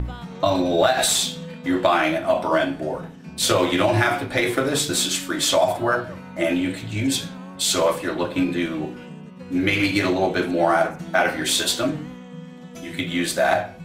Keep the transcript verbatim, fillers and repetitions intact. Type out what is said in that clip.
unless you're buying an upper end board. So you don't have to pay for this. This is free software and you could use it. So if you're looking to maybe get a little bit more out of, out of your system, you could use that.